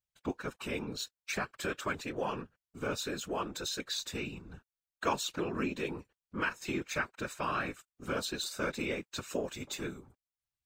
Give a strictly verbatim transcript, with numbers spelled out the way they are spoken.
Book of Kings, chapter twenty-one, verses one to sixteen. Gospel reading, Matthew chapter five, verses thirty-eight to forty-two.